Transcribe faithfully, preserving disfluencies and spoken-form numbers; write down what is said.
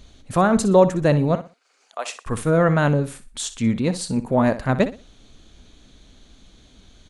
If I am to lodge with anyone, I should prefer a man of studious and quiet habit.